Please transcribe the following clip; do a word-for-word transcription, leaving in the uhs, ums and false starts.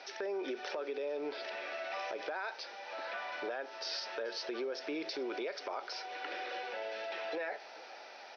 thing, you plug it in like that. That's, that's the U S B to the Xbox. Next,